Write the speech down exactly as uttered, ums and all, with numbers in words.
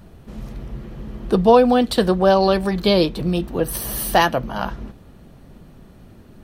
The boy went to the well every day to meet with Fatima.